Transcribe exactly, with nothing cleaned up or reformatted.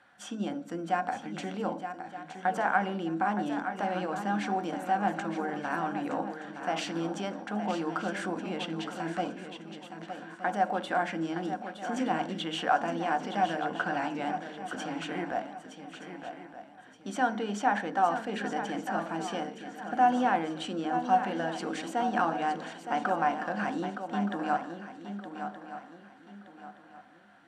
七年增加百分之六，而在二零零八年，大约有三十五点三万中国人来澳旅游，在十年间，中国游客数跃升至三倍。而在过去二十年里，新西兰一直是澳大利亚最大的游客来源，此前是日本。一项对下水道废水的检测发现，澳大利亚人去年花费了九十三亿澳元来购买可卡因冰毒药。